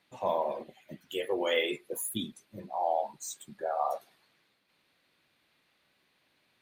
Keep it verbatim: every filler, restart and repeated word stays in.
hog and give away the feet in alms to God.